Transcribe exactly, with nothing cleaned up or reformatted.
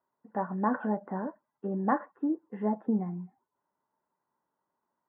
par Marjatta et Martti Jatinen.